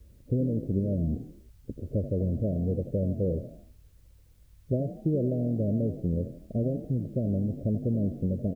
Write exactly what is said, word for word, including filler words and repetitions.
Turning to the end, the professor went on with a firm voice. Whilst you are lying there motionless, I want to examine the confirmation of that